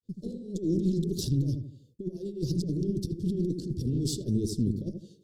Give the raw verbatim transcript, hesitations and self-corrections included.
일단 이제 우리 길도 간다. 와이 하자. 그러면 대표적인 그 백모 씨 아니겠습니까?